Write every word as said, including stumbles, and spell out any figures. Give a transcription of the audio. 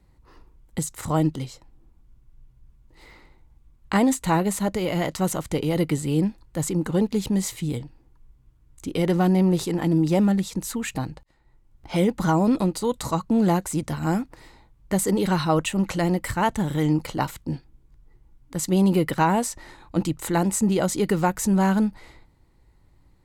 ist freundlich. Eines Tages hatte er etwas auf der Erde gesehen, das ihm gründlich missfiel. Die Erde war nämlich in einem jämmerlichen Zustand. Hellbraun und so trocken lag sie da, dass in ihrer Haut schon kleine Kraterrillen klafften. Das wenige Gras und die Pflanzen, die aus ihr gewachsen waren,